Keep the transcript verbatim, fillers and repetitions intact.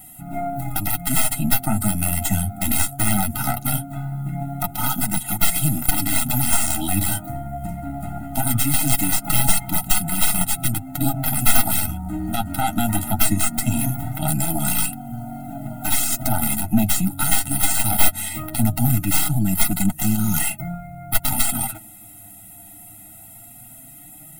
And this pink program manager is a learning partner, a partner that helps him find his next leader, that reduces these dense blocks of research into block points for him, a partner that helps his team find their way, a study that makes you ask yourself, can a body be soulmates with an A I? Of course not.